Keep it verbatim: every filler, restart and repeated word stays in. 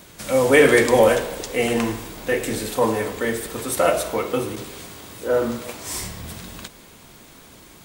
Uh, we had a red light, and that gives us time to have a breath because the start's quite busy. Um,